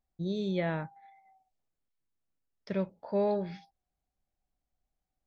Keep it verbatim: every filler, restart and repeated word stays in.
trocou